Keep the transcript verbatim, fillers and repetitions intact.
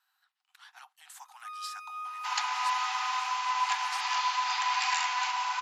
Alors, une fois qu'on a dit ça, comment on est...